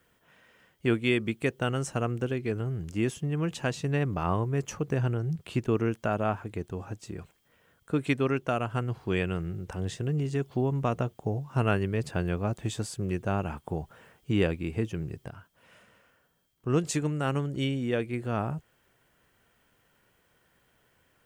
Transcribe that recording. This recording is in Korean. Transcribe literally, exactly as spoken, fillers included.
여기에 믿겠다는 사람들에게는 예수님을 자신의 마음에 초대하는 기도를 따라 하게도 하지요. 그 기도를 따라 한 후에는 당신은 이제 구원받았고 하나님의 자녀가 되셨습니다 라고 이야기해 줍니다. 물론 지금 나눈 이 이야기가